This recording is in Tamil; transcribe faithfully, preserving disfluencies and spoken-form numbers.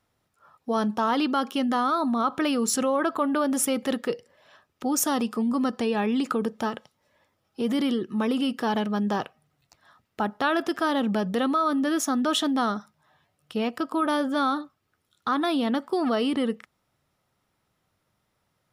வான் தாலி பாக்கியந்தான் மாப்பிள்ளையை உசுரோடு கொண்டு வந்து சேர்த்திருக்கு. பூசாரி குங்குமத்தை அள்ளி கொடுத்தார். எதிரில் மளிகைக்காரர் வந்தார். பட்டாளத்துக்காரர் பத்திரமா வந்தது சந்தோஷந்தான், கேட்கக்கூடாது தான், ஆனால் எனக்கும் வயிறு இருக்கு.